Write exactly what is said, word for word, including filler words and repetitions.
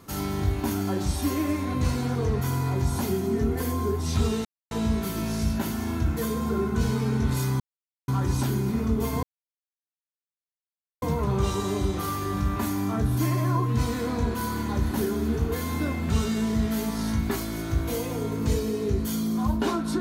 I see you, I see you in the trees, in the leaves. I see you all. I feel you, I feel you in the breeze.